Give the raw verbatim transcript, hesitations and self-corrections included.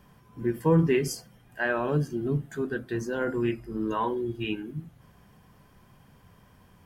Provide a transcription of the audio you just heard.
Before this, I always looked to the desert with longing.